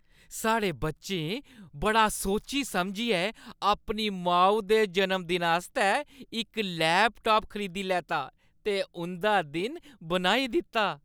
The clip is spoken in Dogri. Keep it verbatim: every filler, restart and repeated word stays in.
साढ़े बच्चें बड़ा सोची-समझियै अपनी माऊ दे जनम-दिन आस्तै इक लैपटाप खरीदी लैता ते उं'दा दिन बनाई दित्ता।